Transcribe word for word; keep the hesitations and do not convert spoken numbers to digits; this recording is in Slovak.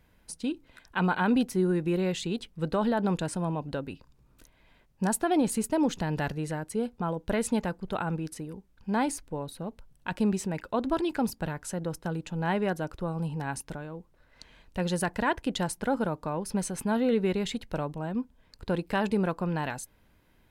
a má ambíciu ju vyriešiť v dohľadnom časovom období. Nastavenie systému štandardizácie malo presne takúto ambíciu. Nájsť spôsob, akým by sme k odborníkom z praxe dostali čo najviac aktuálnych nástrojov. Takže za krátky čas troch rokov sme sa snažili vyriešiť problém, ktorý každým rokom narastá.